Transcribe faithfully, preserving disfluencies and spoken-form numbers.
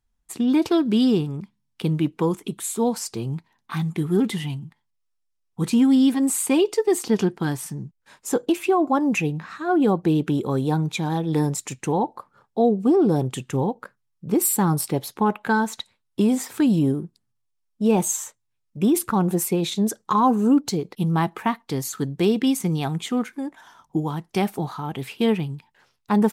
little being can be both exhausting and bewildering. What do you even say to this little person? So if you're wondering how your baby or young child learns to talk or will learn to talk, this Sound Steps podcast is for you. Yes, these conversations are rooted in my practice with babies and young children who are deaf or hard of hearing. And the